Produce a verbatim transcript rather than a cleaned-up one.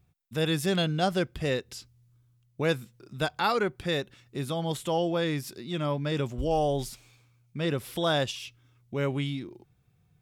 that is in another pit where the outer pit is almost always, you know, made of walls, made of flesh, where we